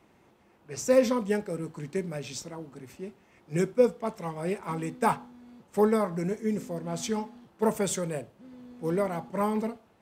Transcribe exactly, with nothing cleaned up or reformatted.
Mais ces gens, bien que recrutés magistrats ou greffiers, ne peuvent pas travailler en l'état. Il faut leur donner une formation professionnelle pour leur apprendre